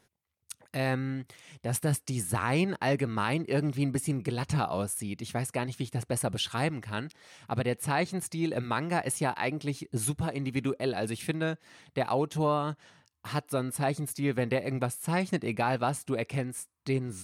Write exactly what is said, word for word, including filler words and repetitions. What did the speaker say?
ähm, dass das Design allgemein irgendwie ein bisschen glatter aussieht. Ich weiß gar nicht, wie ich das besser beschreiben kann, aber der Zeichenstil im Manga ist ja eigentlich super individuell. Also ich finde, der Autor hat so einen Zeichenstil, wenn der irgendwas zeichnet, egal was, du erkennst den